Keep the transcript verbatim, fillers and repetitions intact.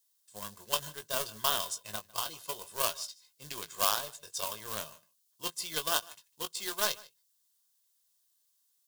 formed one hundred thousand miles and a body full of rust into a drive that's all your own. Look to your left. Look to your right.